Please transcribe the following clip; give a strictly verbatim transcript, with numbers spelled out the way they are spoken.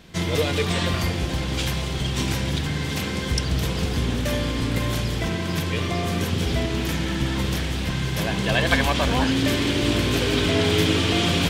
Baru Anda bisa tenang. Oke. Jalan, jalannya pakai motor.